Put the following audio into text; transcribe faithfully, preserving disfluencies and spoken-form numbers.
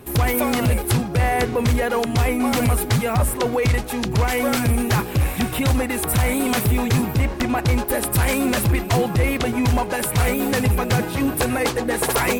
Fine, you look too bad, but me I don't mind. You must be a hustler, way that you grind. You kill me this time, I feel you dip in my intestine. I spit all day, but you my best line. And if I got you tonight, then that's fine.